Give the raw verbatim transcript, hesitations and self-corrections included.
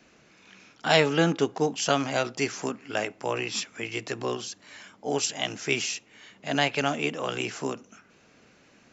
I have learnt to cook some healthy food like porridge, vegetables, oats and fish, and I cannot eat oily food.